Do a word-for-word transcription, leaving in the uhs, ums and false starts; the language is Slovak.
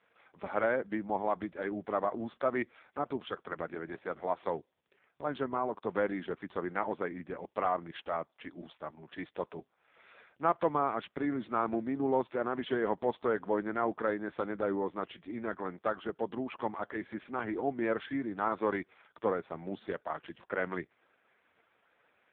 V hre by mohla byť aj úprava ústavy, na tú však treba deväťdesiat hlasov. Lenže málo kto verí, že Ficovi naozaj ide o právny štát či ústavnú čistotu. Na to má až príliš známu minulosť a navyše jeho postoje k vojne na Ukrajine sa nedajú označiť inak len tak, že pod rúškom akejsi snahy o mier šíri názory, ktoré sa musia páčiť v Kremli.